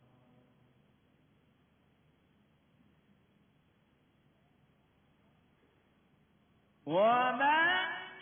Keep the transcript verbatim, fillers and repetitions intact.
وما